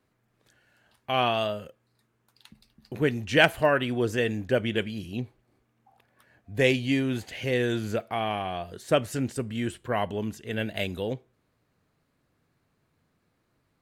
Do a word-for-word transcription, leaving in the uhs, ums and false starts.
uh, when Jeff Hardy was in W W E, they used his uh, substance abuse problems in an angle.